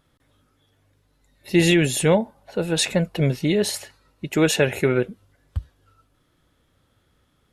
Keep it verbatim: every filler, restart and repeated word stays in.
Tizi Uzzu, tafaska n tmedyazt yettwasrekben.